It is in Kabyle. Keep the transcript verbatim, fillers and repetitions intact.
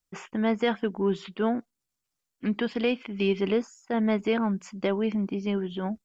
s tmaziɣt deg ugezdu n tutlayt d yidles amaziɣ n tesdawit n Tizi Uzzu.